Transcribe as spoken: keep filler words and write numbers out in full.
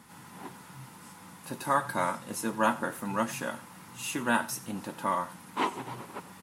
Tatarka is a rapper from Russia. She raps in Tatar.